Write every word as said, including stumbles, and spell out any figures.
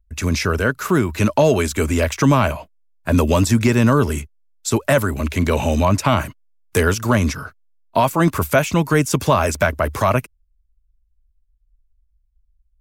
to ensure their crew can always go the extra mile, and the ones who get in early so everyone can go home on time. There's Grainger, offering professional-grade supplies backed by product